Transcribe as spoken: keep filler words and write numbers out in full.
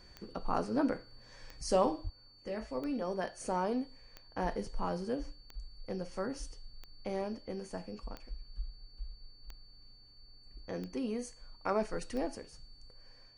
a positive number. So, therefore, we know that sine uh, is positive in the first and in the second quadrant. And these are my first two answers.